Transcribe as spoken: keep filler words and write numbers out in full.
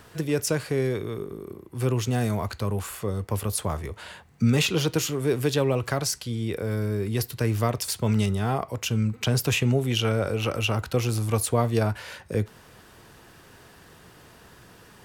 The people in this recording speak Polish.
Dwie cechy wyróżniają aktorów po Wrocławiu. Myślę, że też Wydział Lalkarski jest tutaj wart wspomnienia, o czym często się mówi, że, że, że aktorzy z Wrocławia